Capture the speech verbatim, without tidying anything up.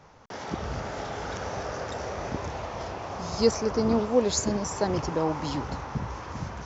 если ты не уволишься они сами тебя убьют